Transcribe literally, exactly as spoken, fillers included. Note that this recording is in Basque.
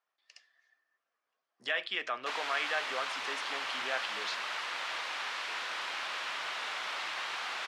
Jaiki eta ondoko mahaira joan zitzaizkion kideak ihesi.